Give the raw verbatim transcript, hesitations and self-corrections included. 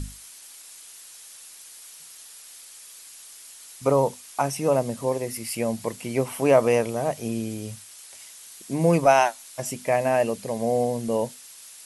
Bro, ha sido la mejor decisión porque yo fui a verla y muy básica, nada del otro mundo.